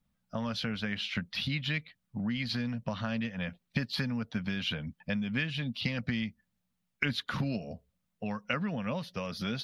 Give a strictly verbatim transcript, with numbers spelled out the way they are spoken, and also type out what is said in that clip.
unless there's a strategic reason behind it and it fits in with the vision. And the vision can't be, it's cool, or everyone else does this,